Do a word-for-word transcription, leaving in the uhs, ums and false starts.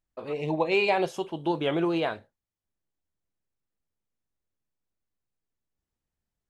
طب إيه- هو ايه يعني الصوت والضوء بيعملوا ايه يعني؟